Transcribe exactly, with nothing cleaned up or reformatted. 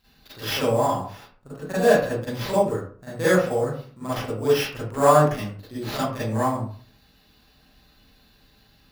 to show off. But the cadet had been sober, and therefore must have wished to bribe him to do something wrong.